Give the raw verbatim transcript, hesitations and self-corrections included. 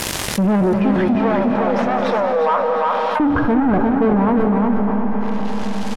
Veuillez quatrième au cinquième mois, supprime le